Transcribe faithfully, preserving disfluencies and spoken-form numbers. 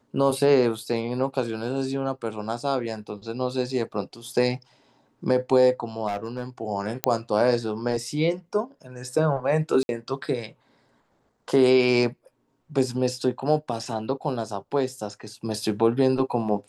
No sé, usted en ocasiones ha sido una persona sabia, entonces no sé si de pronto usted me puede como dar un empujón en cuanto a eso. Me siento en este momento, siento que, que pues me estoy como pasando con las apuestas, que me estoy volviendo como